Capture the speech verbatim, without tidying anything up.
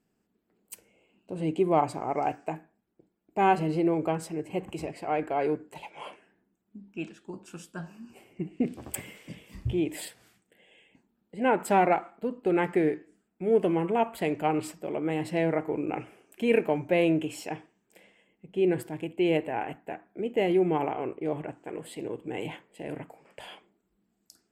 Tosi kiva, Saara, että pääsen sinun kanssa nyt hetkiseksi aikaa juttelemaan. Kiitos kutsusta. Kiitos. Sinä olet, Saara, tuttu näky muutaman lapsen kanssa tuolla meidän seurakunnan kirkon penkissä. Ja kiinnostaakin tietää, että miten Jumala on johdattanut sinut meidän seurakuntaan.